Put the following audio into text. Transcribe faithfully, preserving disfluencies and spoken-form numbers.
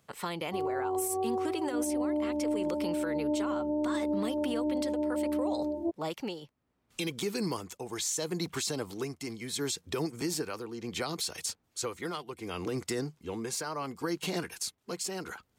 find anywhere else, including those who aren't actively looking for a new job, but might be open to the perfect role, like me. In a given month, over seventy percent of LinkedIn users don't visit other leading job sites. So if you're not looking on LinkedIn, you'll miss out on great candidates, like Sandra.